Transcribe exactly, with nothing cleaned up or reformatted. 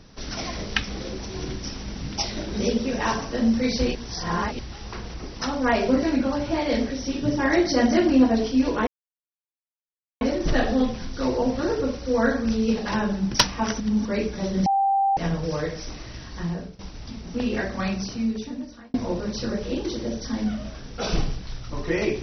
Thank you, Aspen. Appreciate that. All right, we're going to go ahead and proceed with our agenda. We have a few items that we'll go over before we um, have some great presentations and awards. Uh, we are going to turn the time over to Rick Gage at this time. Okay.